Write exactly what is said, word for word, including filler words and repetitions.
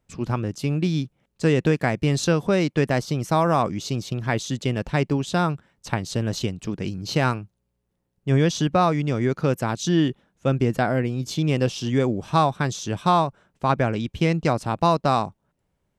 出他们的经历，这也对改变社会对待性骚扰与性侵害事件的态度上产生了显著的影响。纽约时报与纽约客杂志分别在二零一七年的十月五号和十号发表了一篇调查报道，